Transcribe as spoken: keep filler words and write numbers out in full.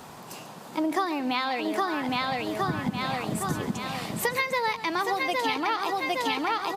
I've been calling her Mallory. I'm calling her Mallory. I'm calling her Mallory. Sometimes I let Emma hold the camera. I hold the camera.